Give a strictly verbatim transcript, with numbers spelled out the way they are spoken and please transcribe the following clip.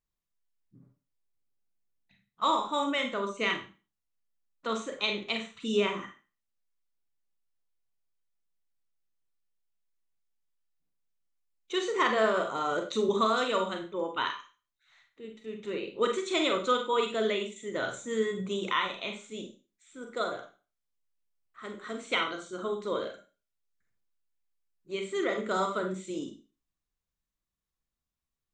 哦，后面都像，都是 N F P 啊。就是它的呃组合有很多吧。对对对，我之前有做过一个类似的，是 D I S C 四个的，很很小的时候做的，也是人格分析。